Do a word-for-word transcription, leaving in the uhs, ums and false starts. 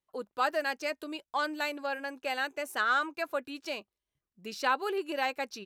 उत्पादनाचें तुमी ऑनलायन वर्णन केलां तें सामकें फटिचें. दिशाभूल ही गिरायकाची.